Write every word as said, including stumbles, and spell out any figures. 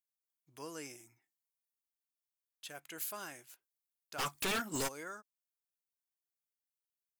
Bullying. Chapter five. Doctor, lawyer,